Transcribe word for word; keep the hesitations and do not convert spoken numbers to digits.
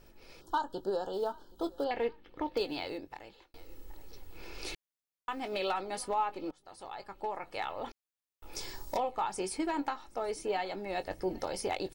Arki pyörii jo tuttujen rutiinien ympärillä. Vanhemmilla on myös vaatimustaso aika korkealla. Olkaa siis hyvän tahtoisia ja myötätuntoisia itse.